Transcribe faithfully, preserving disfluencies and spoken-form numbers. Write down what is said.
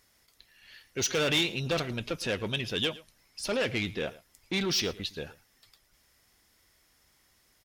Euskarari indarrak metatzea komeni zaio, zaleak egitea, ilusioa piztea.